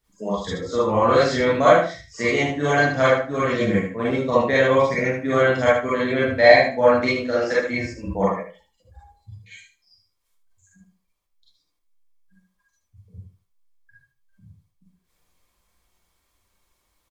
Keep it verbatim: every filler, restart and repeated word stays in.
most stable. So always remember second pure and third pure element. When you compare about second pure and third pure element, back bonding concept is important.